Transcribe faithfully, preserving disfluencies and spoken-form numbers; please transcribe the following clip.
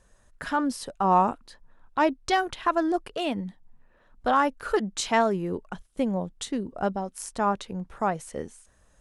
comes to art, I don't have a look in, but I could tell you a thing or two about starting prices.